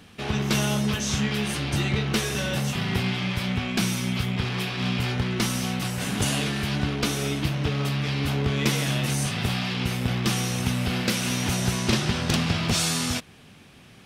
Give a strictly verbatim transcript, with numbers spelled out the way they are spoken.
Without my shoes, I'm digging through the trees. I like the way you look and the way I see.